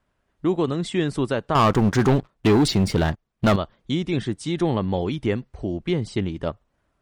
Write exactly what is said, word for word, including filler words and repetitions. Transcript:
如果能迅速在大众之中流行起来，那么一定是击中了某一点普遍心理的。